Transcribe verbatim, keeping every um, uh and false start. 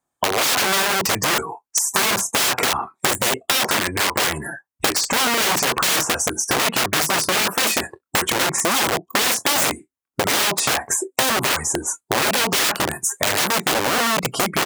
A lot of knowing to do. Staff dot com is the ultimate no-brainer. It streamlines your processes to make your business more efficient, which makes you less busy. Mail checks, invoices, legal documents, and everything you need to keep your